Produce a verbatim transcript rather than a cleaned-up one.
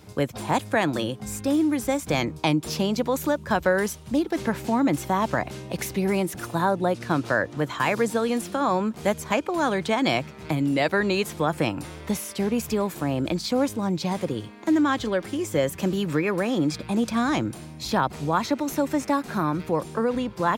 With pet-friendly, stain-resistant, and changeable slipcovers made with performance fabric, experience cloud-like comfort with high-resilience foam that's hypoallergenic and never needs fluffing. The sturdy steel frame ensures longevity, and the modular pieces can be rearranged anytime. Shop washable sofas dot com for early Black